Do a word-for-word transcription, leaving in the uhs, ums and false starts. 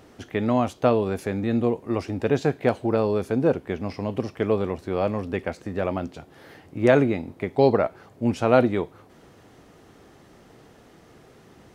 que no ha estado defendiendo los intereses que ha jurado defender, que no son otros que los de los ciudadanos de Castilla-La Mancha. Y alguien que cobra un salario